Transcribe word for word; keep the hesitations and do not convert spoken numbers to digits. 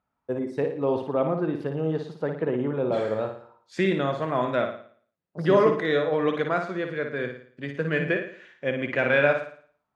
De dise los programas de diseño y eso está increíble, la verdad. Sí, no, son la onda. Sí, Yo lo sí. que, o lo que más odié, fíjate, tristemente, en mi carrera